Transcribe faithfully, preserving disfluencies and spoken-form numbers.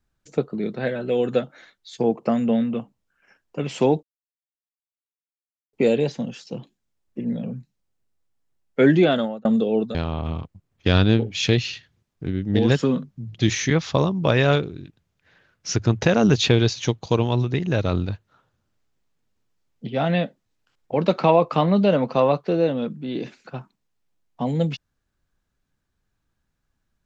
takılıyordu. Herhalde orada soğuktan dondu. Tabii soğuk bir yer ya sonuçta. Bilmiyorum. Öldü yani o adam da orada. Ya yani şey e, millet Borsu düşüyor falan, bayağı sıkıntı herhalde, çevresi çok korumalı değil herhalde. yani orada Kavak kanlı dere mi? Kavaklı dere mi? Bir ka- kanlı bir